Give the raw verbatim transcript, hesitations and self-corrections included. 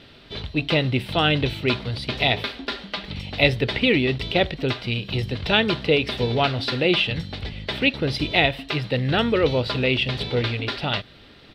we can define the frequency f. As the period capital T is the time it takes for one oscillation, frequency f is the number of oscillations per unit time.